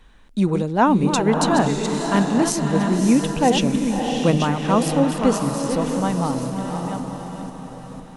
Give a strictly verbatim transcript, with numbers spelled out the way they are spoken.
You will allow me to return and listen with renewed pleasure when my household business is off my mind.